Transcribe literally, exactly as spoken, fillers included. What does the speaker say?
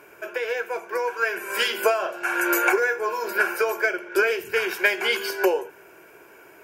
They have a problem FIFA, Pro Evolution Soccer, PlayStation and Xbox.